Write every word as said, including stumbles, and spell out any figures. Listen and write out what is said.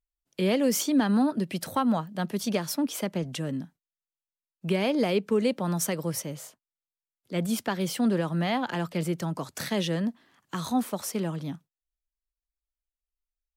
Et elle aussi maman depuis trois mois d'un petit garçon qui s'appelle John. Gaëlle l'a épaulée pendant sa grossesse. La disparition de leur mère, alors qu'elles étaient encore très jeunes, a renforcé leur lien.